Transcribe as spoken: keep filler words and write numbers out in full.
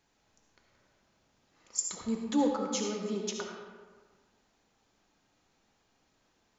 стукнет током человечка